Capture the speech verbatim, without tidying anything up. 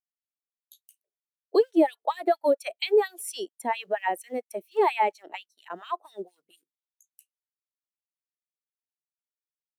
Ƙungiyar ƙwadago ta N L C ta yi barazanar tafiya yajin aiki a makon gobe.